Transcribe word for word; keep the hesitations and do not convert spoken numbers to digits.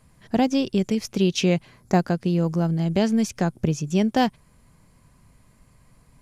ради этой встречи, так как ее главная обязанность как президента